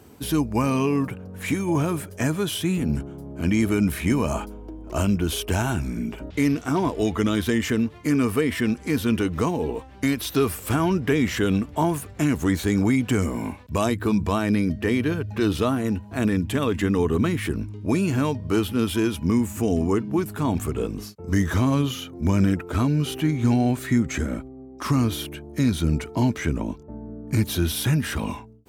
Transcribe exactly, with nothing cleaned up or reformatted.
It's a world few have ever seen, and even fewer understand. In our organization, innovation isn't a goal, it's the foundation of everything we do. By combining data, design, and intelligent automation, we help businesses move forward with confidence. Because when it comes to your future, trust isn't optional, it's essential.